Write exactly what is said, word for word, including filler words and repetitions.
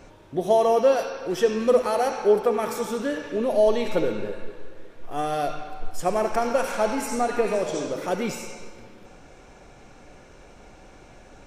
Buxoroda o'sha Mir Arab o'rta maxsus edi, uni oliy qilindi. Samarqandda hadis markazi ochildi. Hadis